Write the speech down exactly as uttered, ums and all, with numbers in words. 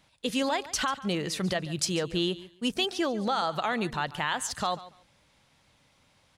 If you like top news from W T O P, we think you'll love our new podcast called